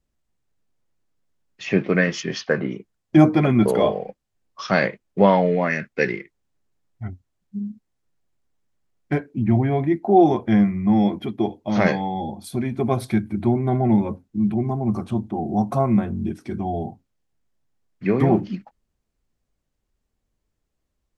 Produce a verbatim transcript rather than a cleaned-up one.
シュート練習したり、やってるんですか？と、はい、ワンオンワンやったり、うん。え、代々木公園の、ちょっと、あはい、の、ストリートバスケってどんなものが、どんなものかちょっとわかんないんですけど、代々どう、木、